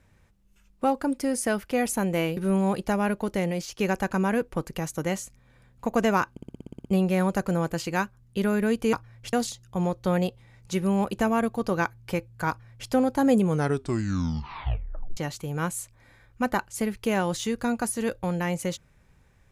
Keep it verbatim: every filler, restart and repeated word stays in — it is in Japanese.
Welcome to Self-Care Sunday。 自分をいたわることへの意識が高まるポッドキャストです。ここでは人間オタクの私がいろいろいてよしをモットーに自分をいたわることが結果人のためにもなるというシェアしています。またセルフケアを習慣化するオンラインセッション